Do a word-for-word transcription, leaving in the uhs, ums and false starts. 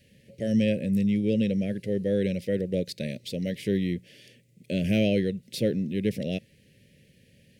permit, and then you will need a migratory bird and a federal duck stamp. So make sure you uh, have all your certain your different li-